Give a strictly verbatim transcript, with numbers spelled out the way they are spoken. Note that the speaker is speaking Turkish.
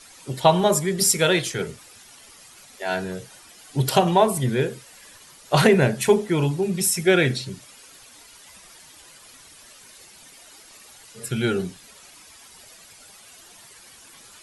Utanmaz gibi bir sigara içiyorum. Yani utanmaz gibi aynen çok yoruldum bir sigara içeyim. Hatırlıyorum.